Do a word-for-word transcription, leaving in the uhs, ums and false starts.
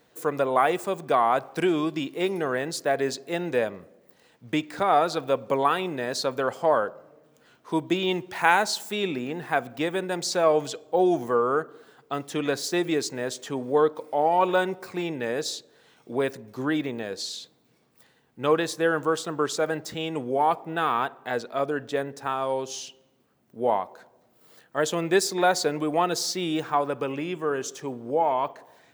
from the life of God through the ignorance that is in them, because of the blindness of their heart, who being past feeling have given themselves over unto lasciviousness to work all uncleanness with greediness. Notice there in verse number seventeen, walk not as other Gentiles walk. All right, so in this lesson, we want to see how the believer is to walk